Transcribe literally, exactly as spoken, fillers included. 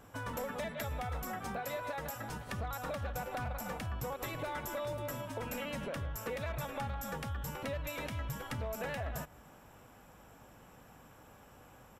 Contact number तिरसठ सात सौ सतहत्तर चौंतीस आठ सौ उन्नीस, टेलर नंबर तैतीस चौदह।